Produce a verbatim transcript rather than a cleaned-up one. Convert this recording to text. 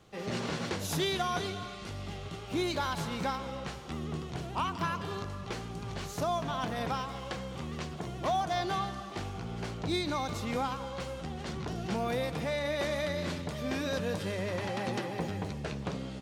白い東が赤く染まれば俺の命は燃えてくるぜ